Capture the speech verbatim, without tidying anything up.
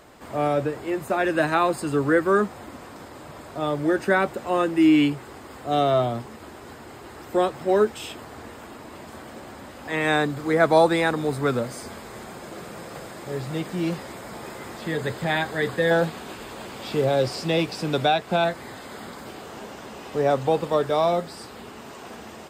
Uh, the inside of the house is a river. Um, we're trapped on the uh, front porch, and we have all the animals with us. There's Nikki. She has a cat right there. She has snakes in the backpack. We have both of our dogs.